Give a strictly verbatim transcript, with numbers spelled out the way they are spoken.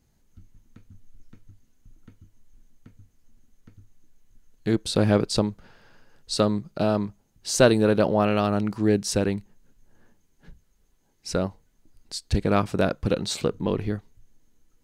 Oops, I have it some some um, setting that I don't want it on, on grid setting. So let's take it off of that, put it in slip mode here.